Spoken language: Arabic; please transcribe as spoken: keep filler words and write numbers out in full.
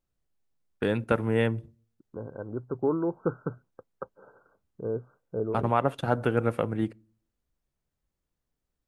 في انتر ميامي. يعني جبت كله. ماشي، حلو انا ده. ما اعرفش حد غيرنا في امريكا.